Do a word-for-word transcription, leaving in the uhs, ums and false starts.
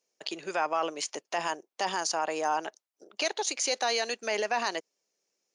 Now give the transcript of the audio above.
hyvä valmiste tähän, tähän sarjaan. Kertoisitko Etaija nyt meille vähän, että